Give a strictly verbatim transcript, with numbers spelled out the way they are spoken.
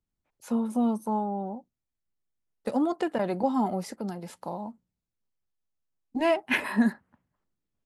そうそうそう。で、思ってたよりご飯美味しくないですか？ね。